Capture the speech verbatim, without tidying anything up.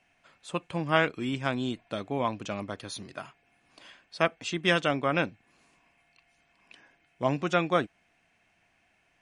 소통할 의향이 있다고 왕 부장은 밝혔습니다. 시비하 장관은 왕 부장과